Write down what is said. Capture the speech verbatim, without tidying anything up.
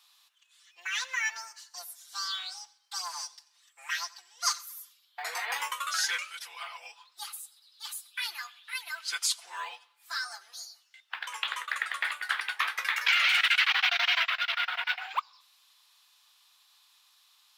My mommy is very big, like this. Said little owl. Yes, yes, I know, I know. Said squirrel. Follow me.